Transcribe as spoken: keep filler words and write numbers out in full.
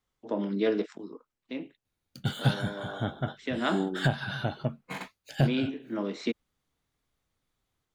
Copa Mundial de Fútbol, ¿sí? Uh, opción A, mil novecientos